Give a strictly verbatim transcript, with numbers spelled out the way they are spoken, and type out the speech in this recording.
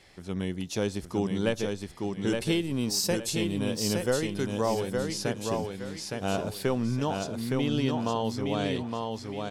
of the movie, Joseph Gordon-Levitt, Joseph Gordon-Levitt, who appeared in Inception in a, in a very good role in Inception, uh, a film not uh, a, a million miles away.